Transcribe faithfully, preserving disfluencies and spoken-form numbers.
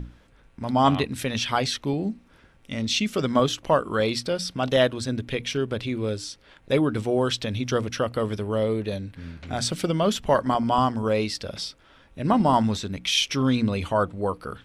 My mom wow. didn't finish high school, and she, for the most part, raised us. My dad was in the picture, but he was they were divorced, and he drove a truck over the road. And mm-hmm. uh, so for the most part, my mom raised us. And my mom was an extremely hard worker.